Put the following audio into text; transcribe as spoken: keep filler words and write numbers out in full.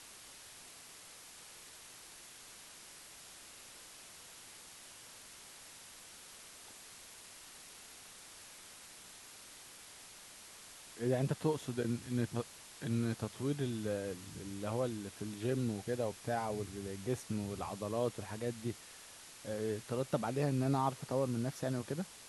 يعني انت تقصد ان ان ت- ان تطوير ال- اللي هو اللي في الجيم وكده وبتاع والجسم والعضلات والحاجات دي، آه، ترتب عليها ان انا اعرف اطور من نفسي يعني وكده.